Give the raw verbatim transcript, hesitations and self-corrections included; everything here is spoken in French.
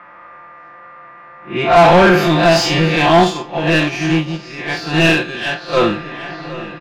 Les paroles sont ainsi référence aux problèmes juridiques et personnels de Jackson.